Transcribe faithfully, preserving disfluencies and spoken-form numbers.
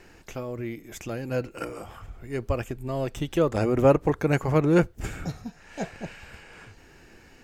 Klár í slaginn er uh, ég hef bara ekkert náð að kíkja á þetta. Hefur verðbólgan eitthvað farið upp?